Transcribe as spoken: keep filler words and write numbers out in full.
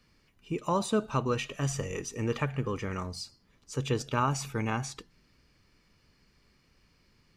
He also published essays in the technical journals, such as Das Vernunft.